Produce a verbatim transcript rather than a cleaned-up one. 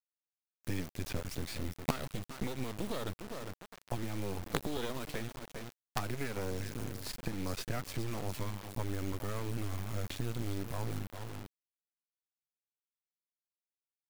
Det, det tør jeg slet ikke sige. Nej, okay. Må, må du gøre det? Du gør det. Om jeg må... For god at lave mig reklame. Nej, det vil jeg da stille mig stærkt tvivl over for, om jeg må gøre uden at have klirret dem i baglandet.